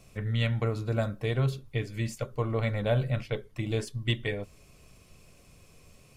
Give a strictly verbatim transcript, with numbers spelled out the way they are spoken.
tener miembros delanteros es vista por lo general en reptiles bípedos.